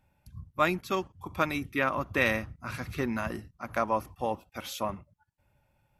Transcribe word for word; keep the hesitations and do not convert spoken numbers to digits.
Faint o gwpaneidiau o de a chacennau a gafodd pob person?